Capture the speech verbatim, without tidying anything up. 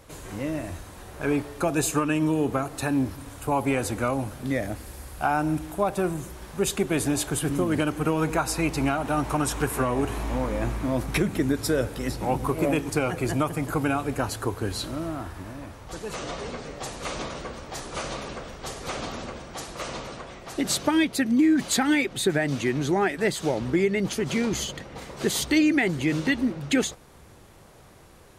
Yeah. And we got this running oh, about ten, twelve years ago. Yeah. And quite a risky business because we mm. thought we were going to put all the gas heating out down Connors Cliff Road. Oh, yeah. Or cooking the turkeys. Or cooking the turkeys. Nothing coming out the gas cookers. Ah, yeah. But this... In spite of new types of engines like this one being introduced, the steam engine didn't just